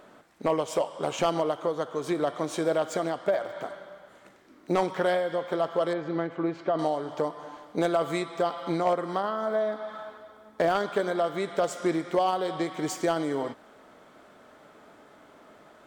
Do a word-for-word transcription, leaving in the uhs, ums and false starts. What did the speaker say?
Non lo so, lasciamo la cosa così, la considerazione aperta. Non credo che la Quaresima influisca molto nella vita normale e anche nella vita spirituale dei cristiani oggi.